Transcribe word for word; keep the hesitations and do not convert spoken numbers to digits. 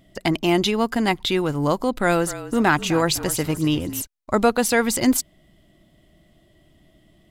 and Angie will connect you with local pros who match your specific needs. Or book a service instantly.